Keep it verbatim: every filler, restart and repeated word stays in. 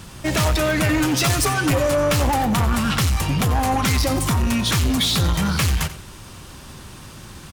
到这人间做牛马，努力向风冲杀。